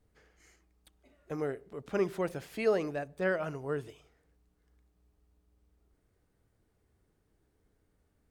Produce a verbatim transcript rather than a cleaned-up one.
And we're, we're putting forth a feeling that they're unworthy.